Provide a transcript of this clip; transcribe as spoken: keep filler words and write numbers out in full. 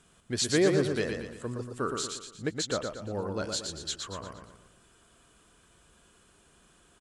Miss Vale has been, from the first, mixed up more or less in this crime.